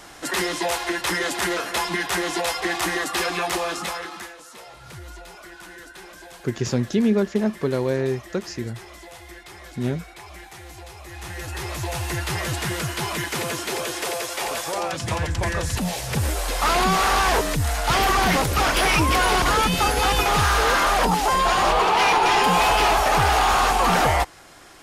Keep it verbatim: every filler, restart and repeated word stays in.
Clears up, it clears, clear. Me clears up, it clears, clear. Your words like this. Porque son químicos al final, pues la weá es tóxica. ¿Ya?